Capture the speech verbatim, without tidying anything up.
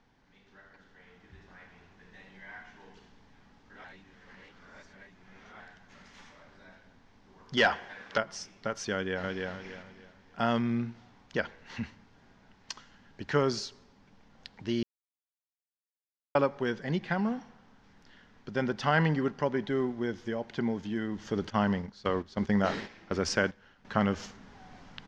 make the reference frame, do the timing, but then your actual production, that's what I do in the track. Is that the work? Yeah, that's that's the idea. idea, idea, idea. Um, yeah, because the develop with any camera, but then the timing you would probably do with the optimal view for the timing. So something that, as I said, kind of